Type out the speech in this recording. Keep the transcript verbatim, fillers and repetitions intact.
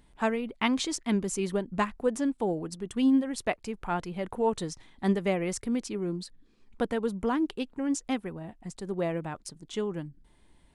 Hurried, anxious embassies went backwards and forwards between the respective party headquarters and the various committee rooms, but there was blank ignorance everywhere as to the whereabouts of the children.